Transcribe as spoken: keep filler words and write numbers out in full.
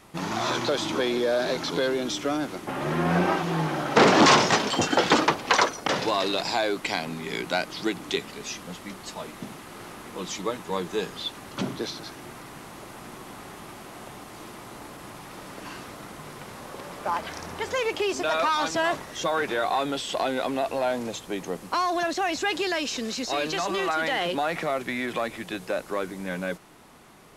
Supposed to be uh, experienced driver. Well, uh, how can you? That's ridiculous. She must be tight. Well, she won't drive this. Just a second. Right. Just leave your keys in no, the car, I'm sir. Not, sorry, dear. I'm, a, I'm not allowing this to be driven. Oh, well, I'm sorry. It's regulations, you see. I'm just new today. I'm not allowing my car to be used like you did that driving there now.